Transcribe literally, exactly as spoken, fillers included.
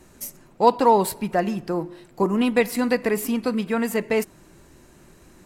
Otro hospitalito, con una inversión de trescientos millones de pesos,